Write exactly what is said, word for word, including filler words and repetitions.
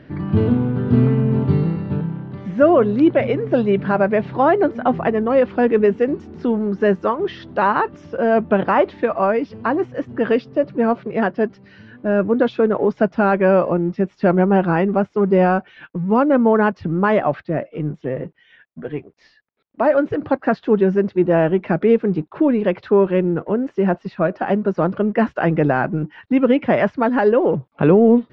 So, liebe Inselliebhaber, wir freuen uns auf eine neue Folge. Wir sind zum Saisonstart äh, bereit für euch. Alles ist gerichtet. Wir hoffen, ihr hattet äh, wunderschöne Ostertage. Und jetzt hören wir mal rein, was so der Wonnemonat Mai auf der Insel bringt. Bei uns im Podcaststudio sind wieder Rika Beven, die Co-Direktorin, und sie hat sich heute einen besonderen Gast eingeladen. Liebe Rika, erstmal hallo. Hallo.